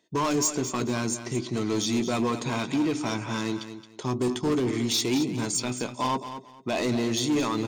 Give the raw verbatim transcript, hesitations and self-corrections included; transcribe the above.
با استفاده از تکنولوژی و با تغییر فرهنگ تا به طور ریشه‌ای مصرف آب و انرژی آنها